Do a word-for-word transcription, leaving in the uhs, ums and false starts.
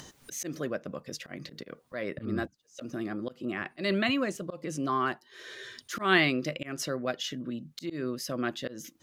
simply what the book is trying to do, right? I mean, that's just something I'm looking at. And in many ways, the book is not trying to answer what should we do so much as